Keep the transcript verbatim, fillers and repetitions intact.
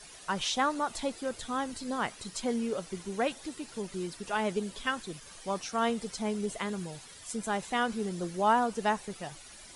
I shall not take your time tonight to tell you of the great difficulties which I have encountered while trying to tame this animal, since I found him in the wilds of Africa.